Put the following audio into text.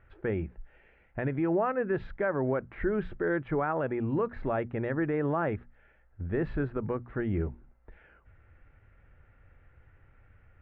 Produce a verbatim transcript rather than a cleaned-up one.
faith. And if you want to discover what true spirituality looks like in everyday life, this is the book for you.